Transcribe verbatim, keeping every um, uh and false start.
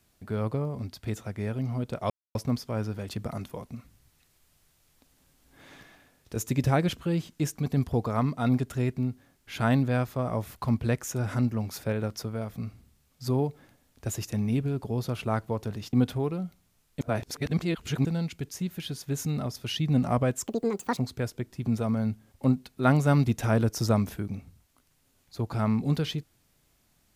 Görger und Petra Gehring heute ausnahmsweise welche beantworten. Das Digitalgespräch ist mit dem Programm angetreten, Scheinwerfer auf komplexe Handlungsfelder zu werfen, so, dass sich der Nebel großer Schlagworte licht. Die Methode im spezifisches Wissen aus verschiedenen Arbeitsgebieten und Forschungsperspektiven sammeln und langsam die Teile zusammenfügen. So kamen Unterschied